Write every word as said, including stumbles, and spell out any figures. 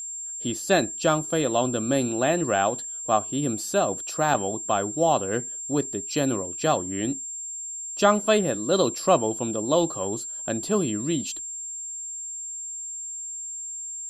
He sent Zhang Fei along the main land route, while he himself traveled by water with the general Zhao Yun. Zhang Fei had little trouble from the locals until he reached